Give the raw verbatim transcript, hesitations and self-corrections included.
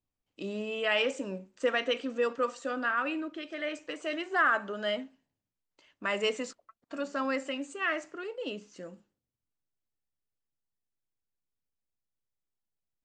E aí, assim, você vai ter que ver o profissional e no que que ele é especializado, né? Mas esses quatro são essenciais para o início.